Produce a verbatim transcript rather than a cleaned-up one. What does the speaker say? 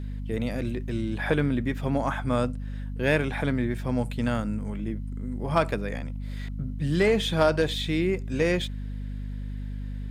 يعني الحلم اللي بيفهمه أحمد غير الحلم اللي بيفهمه كنان واللي وهكذا. يعني ليش هذا الشيء؟ ليش